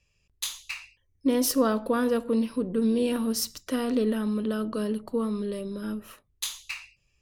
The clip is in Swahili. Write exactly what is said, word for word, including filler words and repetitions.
Nesi wa kwanza kunihudumia hospitali la Mulago alikuwa mlemavu.